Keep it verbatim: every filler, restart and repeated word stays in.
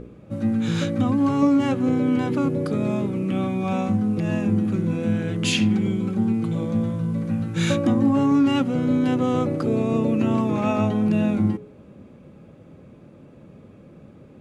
No, I'll never, never go. No, I'll never let you go. No, I'll never, never go. No, I'll never.